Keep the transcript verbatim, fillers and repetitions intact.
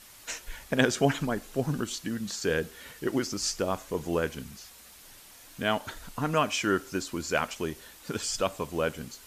And as one of my former students said, it was the stuff of legends. Now, I'm not sure if this was actually the stuff of legends,